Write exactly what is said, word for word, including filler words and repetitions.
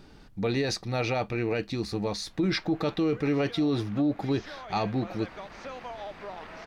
Блеск ножа превратился во вспышку, которая превратилась в буквы, а буквы